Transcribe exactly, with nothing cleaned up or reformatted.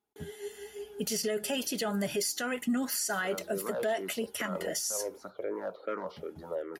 It is located on the historic north side of the Berkeley campus.